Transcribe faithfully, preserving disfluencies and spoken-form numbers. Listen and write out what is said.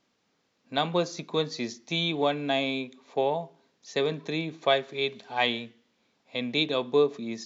Number Sequence is T one nine four seven three five eight I and date of birth is